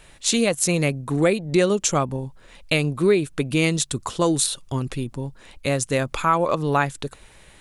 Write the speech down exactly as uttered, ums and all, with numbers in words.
She had seen a great deal of trouble, and grief begins to close on people as their power of life declines.